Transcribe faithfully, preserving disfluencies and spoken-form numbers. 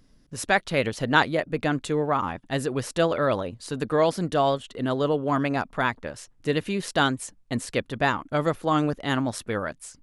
The spectators had not yet begun to arrive, as it was still early, so the girls indulged in a little warming-up practice, did a few stunts, and skipped about, overflowing with animal spirits.